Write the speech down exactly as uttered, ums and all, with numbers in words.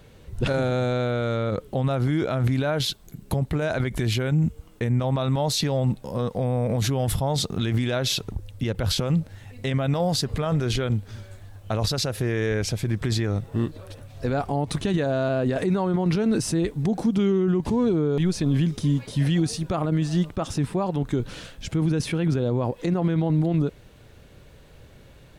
euh, on a vu un village complet avec des jeunes. Et normalement, si on, on, on joue en France, les villages, il n'y a personne. Et maintenant, c'est plein de jeunes. Alors ça, ça fait, ça fait du plaisir. Mm. Eh ben, en tout cas, il y a, y a énormément de jeunes. C'est beaucoup de locaux. Euh, Rio, c'est une ville qui, qui vit aussi par la musique, par ses foires. Donc, euh, je peux vous assurer que vous allez avoir énormément de monde.